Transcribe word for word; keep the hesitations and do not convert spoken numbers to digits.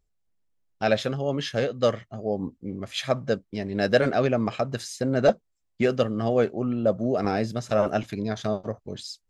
علشان هو مش هيقدر، هو م- مفيش حد يعني، نادرا قوي لما حد في السن ده يقدر ان هو يقول لابوه انا عايز مثلا ألف جنيه عشان اروح كورس.